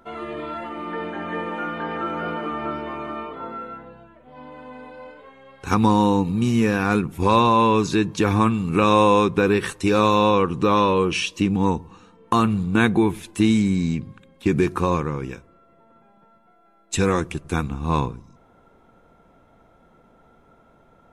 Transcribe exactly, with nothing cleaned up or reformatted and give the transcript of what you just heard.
تمامی الفاظ جهان را در اختیار داشتیم و آن نگفتیم که به کار آید، چرا که تنهایی.